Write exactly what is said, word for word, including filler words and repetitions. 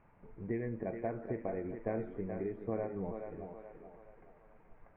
Deben tratarse para evitar su ingreso a la atmósfera.